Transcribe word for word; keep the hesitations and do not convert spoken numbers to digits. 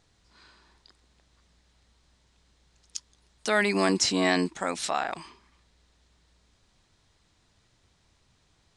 thirty-one ten profile.